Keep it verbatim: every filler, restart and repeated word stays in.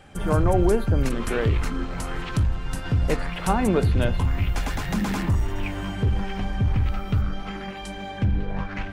There are no wisdom in the grave. It's timelessness.